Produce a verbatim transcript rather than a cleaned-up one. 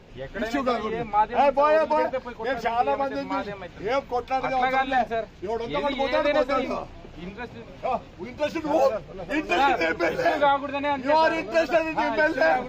చాలా మంది ఏం కొట్లాడదు ఇంట్రెస్ట్ ఇంట్రెస్ట్ ఇంట్రెస్ట్ కాకూడదని